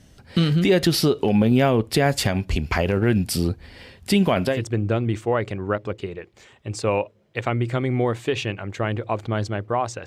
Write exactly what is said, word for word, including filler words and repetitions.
嗯，第二就是我们要加强品牌的认知，尽管在 It's been done before, I can replicate it. And so if I'm becoming more efficient, I'm trying to optimize my process.